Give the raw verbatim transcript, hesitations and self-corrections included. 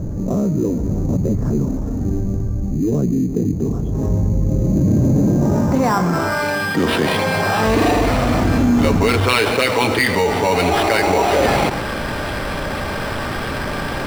Hazlo o déjalo. No hay intentos. Te amo. Lo sé. La fuerza está contigo, joven Skywalker.